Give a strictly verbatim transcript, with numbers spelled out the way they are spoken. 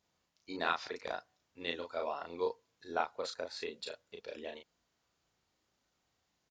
In Africa, nell'Okavango, l'acqua scarseggia e per gli animali